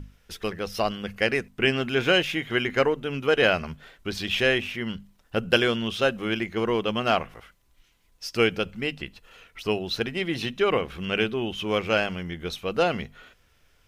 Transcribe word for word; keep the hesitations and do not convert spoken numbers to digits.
несколько санных карет, принадлежащих великородным дворянам, посещающим отдаленную усадьбу великого рода монархов. Стоит отметить, что среди визитеров, наряду с уважаемыми господами,